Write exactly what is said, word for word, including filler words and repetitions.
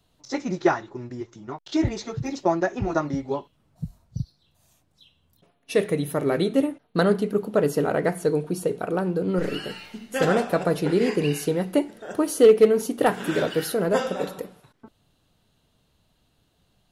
Se ti dichiari con un bigliettino, c'è il rischio che ti risponda in modo ambiguo. Cerca di farla ridere, ma non ti preoccupare se la ragazza con cui stai parlando non ride. Se non è capace di ridere insieme a te, può essere che non si tratti della persona adatta per te.